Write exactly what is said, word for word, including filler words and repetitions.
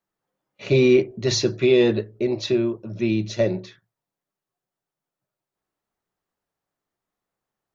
He disappeared into the tent.